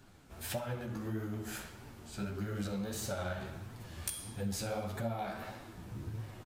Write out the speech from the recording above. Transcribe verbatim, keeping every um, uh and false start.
find the groove. So the groove's on this side. And so I've got